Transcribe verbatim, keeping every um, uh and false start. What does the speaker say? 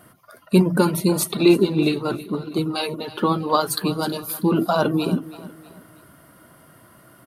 Inconsistently in Liverpool, the magnetron was given a full army.